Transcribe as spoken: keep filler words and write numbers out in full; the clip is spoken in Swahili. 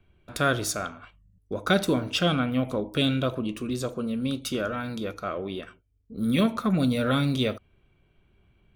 Hatari sana. Wakati wa mchana nyoka hupenda kujituliza kwenye miti ya rangi ya kahawia. Nyoka mwenye rangi ya